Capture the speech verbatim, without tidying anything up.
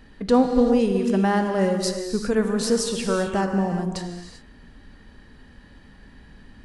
I don't believe the man lives who could have resisted her at that moment.